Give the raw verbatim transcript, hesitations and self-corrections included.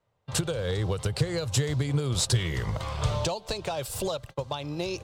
Today with the K F J B News Team. Don't think I flipped, but my na-